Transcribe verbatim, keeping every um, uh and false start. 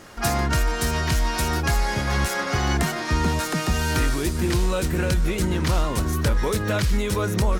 Ты выпила крови немало, с тобой так невозможно.